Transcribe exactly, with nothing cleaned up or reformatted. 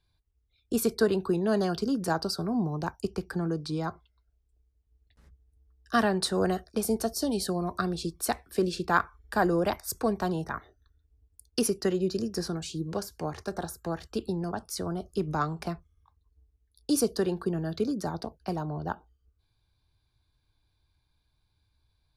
I settori in cui non è utilizzato sono moda e tecnologia. Arancione. Le sensazioni sono amicizia, felicità, calore, spontaneità. I settori di utilizzo sono cibo, sport, trasporti, innovazione e banche. I settori in cui non è utilizzato è la moda.